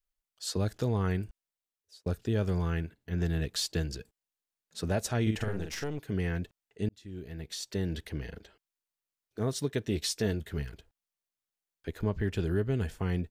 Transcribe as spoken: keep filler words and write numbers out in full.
select the line, select the other line, and then it extends it. So that's how you turn the trim command into an extend command. Now let's look at the extend command. If I come up here to the ribbon, I find